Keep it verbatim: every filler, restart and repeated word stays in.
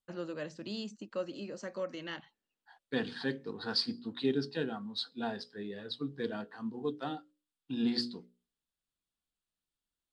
los lugares turísticos y, o sea, coordinar. Perfecto, o sea, si tú quieres que hagamos la despedida de soltera acá en Bogotá, listo.